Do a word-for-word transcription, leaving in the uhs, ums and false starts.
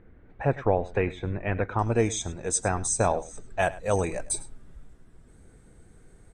Petrol station and accommodation is found south at Elliott.